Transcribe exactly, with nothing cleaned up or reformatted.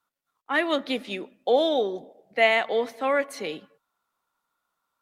I will give you all their authority.